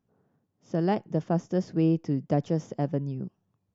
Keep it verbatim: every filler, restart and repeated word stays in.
select the fastest way to Duchess Avenue